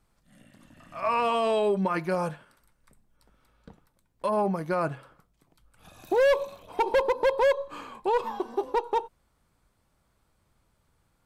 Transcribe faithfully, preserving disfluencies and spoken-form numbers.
Oh my god. Oh my god.